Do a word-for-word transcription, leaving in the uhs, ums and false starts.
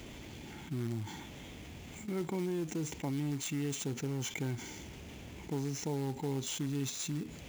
No. Wykonuję test pamięci jeszcze troszkę. Pozostało około trzydzieści